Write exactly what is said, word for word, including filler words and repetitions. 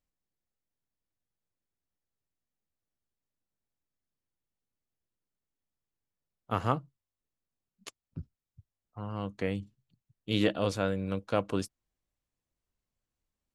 Ajá. Ah, ok. Y ya, o sea, nunca pudiste.